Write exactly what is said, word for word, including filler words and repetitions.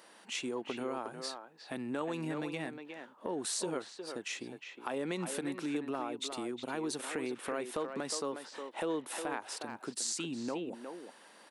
She opened her eyes, and knowing him again, "Oh, sir," said she, "I am infinitely obliged to you, but I was afraid, for I felt myself held fast and could see no one."